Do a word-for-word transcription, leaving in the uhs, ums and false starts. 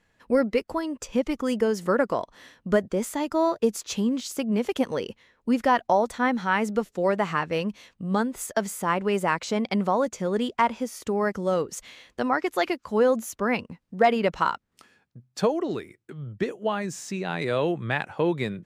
where Bitcoin typically goes vertical. But this cycle, it's changed significantly. We've got all-time highs before the halving, months of sideways action, and volatility at historic lows. The market's like a coiled spring, ready to pop. Totally. Bitwise C I O Matt Hogan